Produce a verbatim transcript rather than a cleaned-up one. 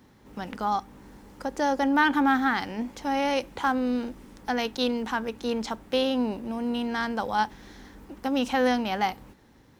มันก็ก็เจอกันบ้างทำอาหารช่วยทำอะไรกินพาไปกินช้อปปิ้งนู่นนี่นั่นแต่ว่าก็มีแค่เรื่องนี้แหละ